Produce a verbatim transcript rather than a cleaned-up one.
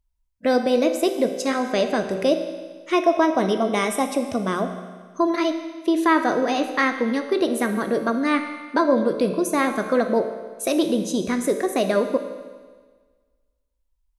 rờ bê Leipzig được trao vé vào tứ kết. Hai cơ quan quản lý bóng đá ra chung thông báo. Hôm nay, FIFA và u e ép a cùng nhau quyết định rằng mọi đội bóng Nga, bao gồm đội tuyển quốc gia và câu lạc bộ, sẽ bị đình chỉ tham dự các giải đấu của